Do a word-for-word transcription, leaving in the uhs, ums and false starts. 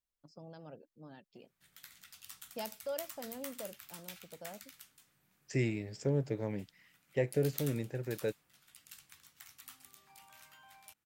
no son una monarquía. ¿Qué actor español inter... Ah, no, ¿te tocaba a ti? Sí, esto me toca a mí. ¿Qué actor español interpreta